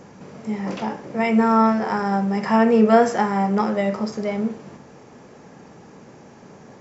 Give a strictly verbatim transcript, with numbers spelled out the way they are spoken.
Yeah, but right now uh my current neighbours are not very close to them.